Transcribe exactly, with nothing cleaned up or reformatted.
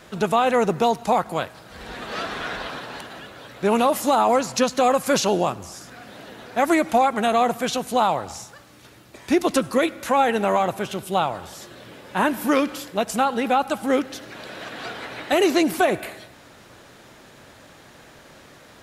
The divider or the Belt Parkway. There were no flowers, just artificial ones. Every apartment had artificial flowers. People took great pride in their artificial flowers. And fruit. Let's not leave out the fruit. Anything fake.